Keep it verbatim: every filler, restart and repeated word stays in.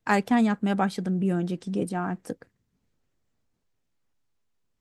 Erken yatmaya başladım bir önceki gece artık.